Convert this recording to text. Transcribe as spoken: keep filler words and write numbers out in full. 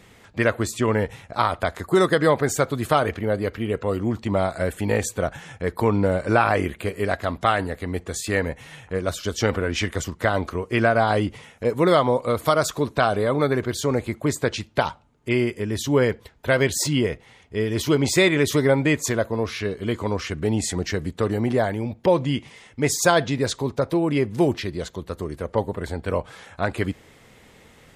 della questione A T A C. Quello che abbiamo pensato di fare prima di aprire poi l'ultima eh, finestra eh, con l'A I R C e la campagna che mette assieme eh, l'Associazione per la ricerca sul cancro e la RAI, eh, volevamo eh, far ascoltare a una delle persone che questa città e, e le sue traversie, eh, le sue miserie, le sue grandezze la conosce, le conosce benissimo, cioè Vittorio Emiliani, un po' di messaggi di ascoltatori e voce di ascoltatori. Tra poco presenterò anche Vittorio.